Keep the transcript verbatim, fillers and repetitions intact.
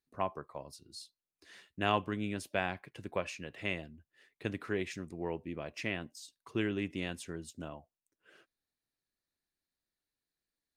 proper causes. Now bringing us back to the question at hand, can the creation of the world be by chance? Clearly the answer is no.